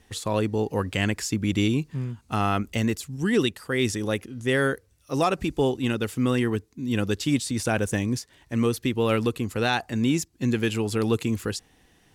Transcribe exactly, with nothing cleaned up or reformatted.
soluble organic C B D. Mm. Um, and it's really crazy. Like there, a lot of people, you know, they're familiar with, you know, the T H C side of things, and most people are looking for that. And these individuals are looking for